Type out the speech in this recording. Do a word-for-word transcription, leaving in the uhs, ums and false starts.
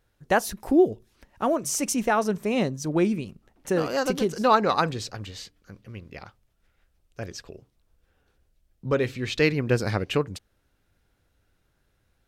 That's cool. I want sixty thousand fans waving to, no, yeah, to kids. No, I know. I'm just, I'm just, I mean, yeah, that is cool. But if your stadium doesn't have a children's